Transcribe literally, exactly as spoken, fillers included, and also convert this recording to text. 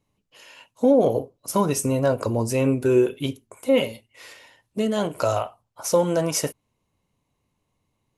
を、そうですね、なんかもう全部行って、で、なんか、そんなにせ